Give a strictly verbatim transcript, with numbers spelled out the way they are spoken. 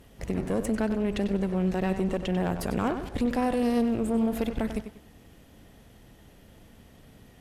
activități în cadrul unui centru de voluntariat intergenerațional, prin care vom oferi practic